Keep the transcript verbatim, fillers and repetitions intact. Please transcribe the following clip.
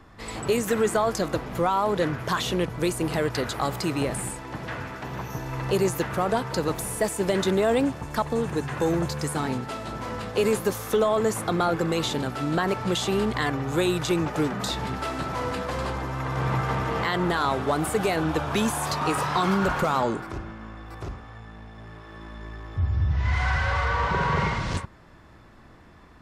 is the result of the proud and passionate racing heritage of T V S. It is the product of obsessive engineering coupled with bold design. It is the flawless amalgamation of manic machine and raging brute. And now, once again, the beast is on the prowl.